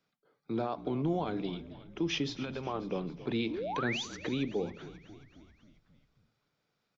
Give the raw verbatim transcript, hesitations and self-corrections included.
La unua li tuŝis la demandon pri transskribo.